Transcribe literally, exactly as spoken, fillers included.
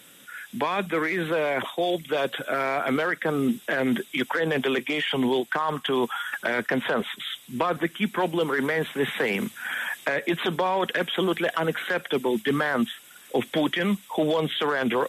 But there is a hope that uh, American and Ukrainian delegation will come to uh, consensus. But the key problem remains the same. Uh, it's about absolutely unacceptable demands of Putin, who wants surrender